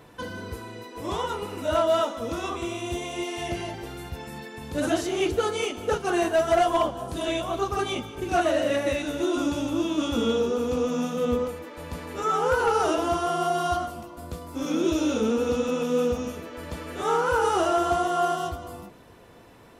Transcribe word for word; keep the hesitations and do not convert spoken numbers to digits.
女は海、優しい人に抱かれながらも強い男に惹かれてる。